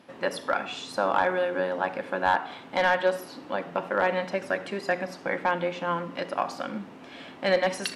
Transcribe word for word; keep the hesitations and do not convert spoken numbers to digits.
this brush, so I really really like it for that. And I just like buff it right in. It takes like two seconds to put your foundation on. It's awesome. And the next is